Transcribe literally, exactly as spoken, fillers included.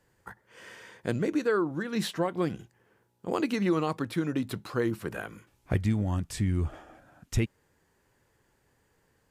And maybe they're really struggling. I want to give you an opportunity to pray for them. I do want to take